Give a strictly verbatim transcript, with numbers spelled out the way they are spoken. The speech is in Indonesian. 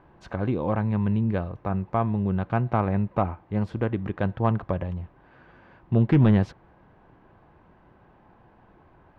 sekali orang yang meninggal tanpa menggunakan talenta yang sudah diberikan Tuhan kepadanya. Mungkin banyak